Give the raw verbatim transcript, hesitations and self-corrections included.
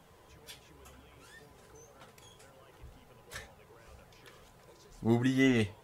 Oubliez.